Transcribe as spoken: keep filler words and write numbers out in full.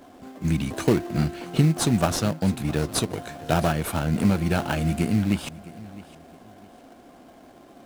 wie die Kröten, hin zum Wasser und wieder zurück. Dabei fallen immer wieder einige im Licht.